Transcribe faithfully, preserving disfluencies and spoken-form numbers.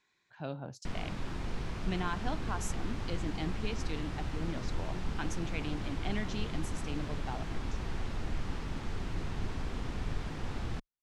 co-host today. Manahil Qasim is an M P A student at the O'Neill School, concentrating in energy and sustainable development.